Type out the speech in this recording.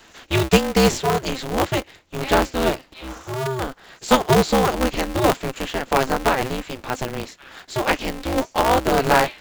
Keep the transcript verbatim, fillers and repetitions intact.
You think this one is worth it, you just do it. Huh. So also we can do a filtration. For example, I live in Pasir Ris, so I can do all the like